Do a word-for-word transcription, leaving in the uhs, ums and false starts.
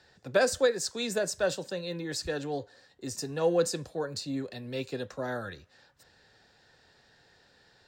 The best way to squeeze that special thing into your schedule is to know what's important to you and make it a priority.